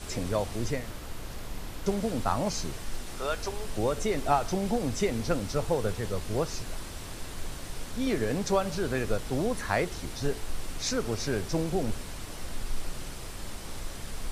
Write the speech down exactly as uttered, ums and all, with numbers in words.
请教胡先生，中共党史和中国建啊中共建政之后的这个国史啊，一人专制的这个独裁体制，是不是中共